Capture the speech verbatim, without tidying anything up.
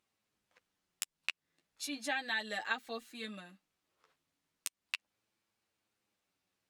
Tsi dzana le afɔfie me.